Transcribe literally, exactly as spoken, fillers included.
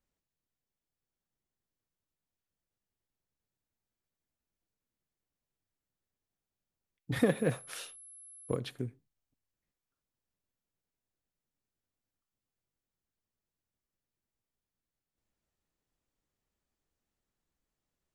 Pode crer.